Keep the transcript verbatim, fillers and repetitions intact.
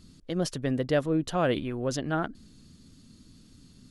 It must have been the devil who taught it you, was it not?